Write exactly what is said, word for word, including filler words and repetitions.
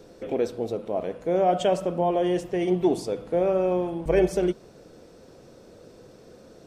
corespunzătoare, că această boală este indusă, că vrem să